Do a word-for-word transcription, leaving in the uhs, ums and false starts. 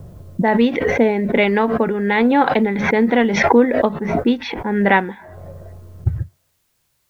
David se entrenó por un año en el Central School of Speech and Drama.